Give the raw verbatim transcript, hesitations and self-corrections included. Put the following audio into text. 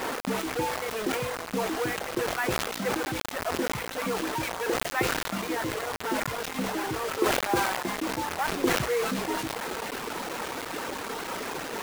One born in the wind, one word in the light. Take a picture of the picture, yo, we keep it in sight. Me, I love my country, I know those guys. Back in the day,